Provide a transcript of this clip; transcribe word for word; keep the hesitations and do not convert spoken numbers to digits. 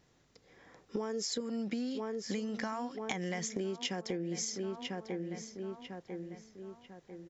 Wan Soon Bee, Lin Gao, and Leslie Charteris.